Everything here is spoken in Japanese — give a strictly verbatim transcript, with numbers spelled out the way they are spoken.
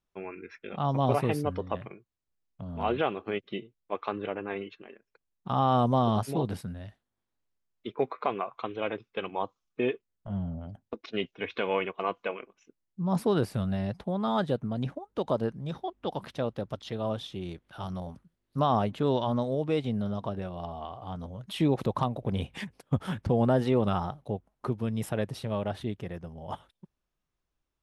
と思うんですけど、あ、そまあ、こらそうで辺すね。だと多分、もうアうん。ジアの雰囲気は感じられないじゃないですか。ああ、まあ、そう僕もですね。異国感が感じられるっていうのもあって、うん。こっちに行ってる人が多いのかなって思います。まあそうですよね。東南アジアって、まあ日本とかで、日本とか来ちゃうとやっぱ違うし、あの、まあ一応、あの、欧米人の中では、あの、中国と韓国にと同じような、こう、区分にされてしまうらしいけれども、